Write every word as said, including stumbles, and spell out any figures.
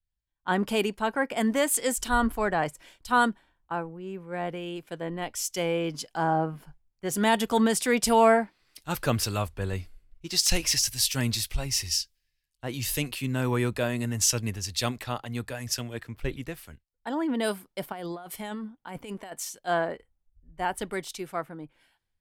I'm Katie Puckrick, and this is Tom Fordyce. Tom, are we ready for the next stage of this magical mystery tour? I've come to love Billy. He just takes us to the strangest places. Like you think you know where you're going, and then suddenly there's a jump cut and you're going somewhere completely different. I don't even know if, if I love him. I think that's uh, that's a bridge too far for me.